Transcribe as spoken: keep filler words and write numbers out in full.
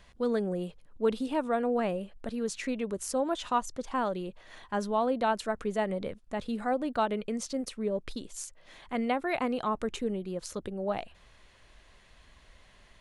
Willingly would he have run away, but he was treated with so much hospitality as Wali Dad's representative that he hardly got an instant's real peace, and never any opportunity of slipping away.